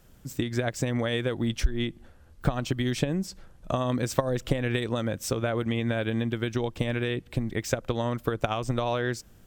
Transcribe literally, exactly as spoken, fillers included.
It's the exact same way that we treat contributions um, as far as candidate limits. So that would mean that an individual candidate can accept a loan for one thousand dollars.